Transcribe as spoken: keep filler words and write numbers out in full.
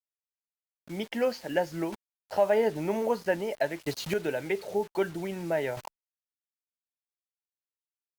Miklos Laszlo travailla de nombreuses années avec les studios de la Metro-Goldwyn-Mayer.